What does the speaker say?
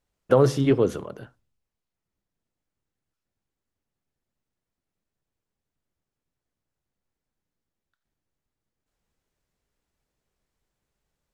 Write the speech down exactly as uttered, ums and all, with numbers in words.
东西或什么的。